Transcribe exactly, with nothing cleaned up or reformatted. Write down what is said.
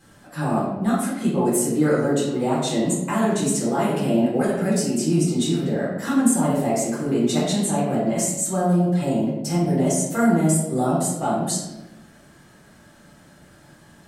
Calm, not for people with severe allergic reactions, allergies to lidocaine, or the proteins used in Juvederm. Common side effects include injection site redness, swelling, pain, tenderness, firmness, lumps, bumps.